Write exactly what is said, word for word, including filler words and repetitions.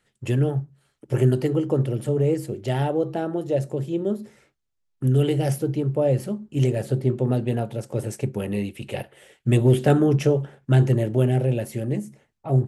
Yo no, porque no tengo el control sobre eso. Ya votamos, ya escogimos, no le gasto tiempo a eso y le gasto tiempo más bien a otras cosas que pueden edificar. Me gusta mucho mantener buenas relaciones,